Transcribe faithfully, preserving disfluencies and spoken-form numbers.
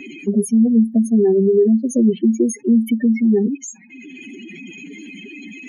Descienden esta zona de numerosos edificios institucionales.